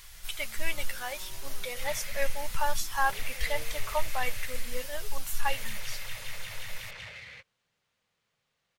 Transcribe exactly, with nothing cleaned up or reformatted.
Königreich und der Rest Europas haben getrennte Combine-Turniere und Finals.